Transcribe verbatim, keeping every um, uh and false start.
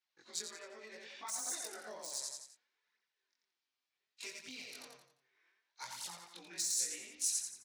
Così vogliamo dire, ma sapete una cosa? Che Pietro ha fatto un'esperienza